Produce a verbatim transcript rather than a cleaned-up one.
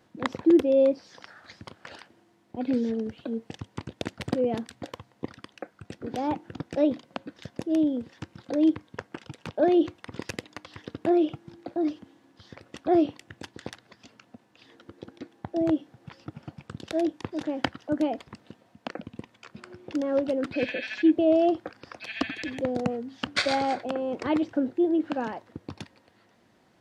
Let's do this. I didn't know there was sheep. So yeah. Do that. Oi. Yay. Oi. Oi. Oi. Oi. Oi. Oi. Oi. Okay. Okay. Now we're gonna place a sheepy. The that and I just completely forgot.